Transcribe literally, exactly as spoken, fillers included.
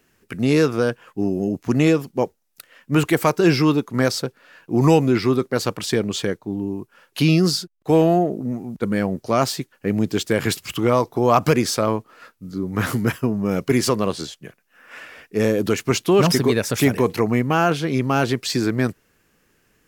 Peneda, o, o Penedo, bom, mas o que é fato, a Ajuda começa, o nome da Ajuda começa a aparecer no século quinze, com, também é um clássico, em muitas terras de Portugal, com a aparição de uma, uma, uma aparição da Nossa Senhora. É, dois pastores que, que encontram uma imagem, a imagem precisamente